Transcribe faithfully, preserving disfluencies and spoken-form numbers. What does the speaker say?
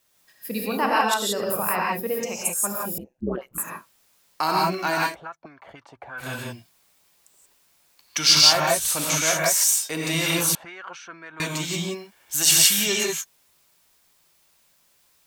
Für die wunderbare Stille und vor allem für den Text von Philipp Politzer. An eine Plattenkritikerin. Du schreibst von Tracks, in deren sphärische Melodien sich viel